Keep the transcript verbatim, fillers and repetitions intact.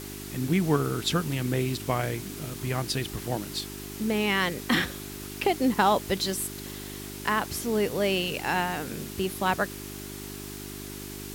and we were certainly amazed by uh, Beyonce's performance. Man, couldn't help but just absolutely um, be flabbergasted.